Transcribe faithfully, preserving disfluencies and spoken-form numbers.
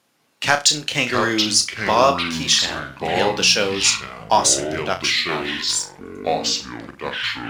Captain Kangaroo's Captain Bob Keeshan hailed the show's awesome production.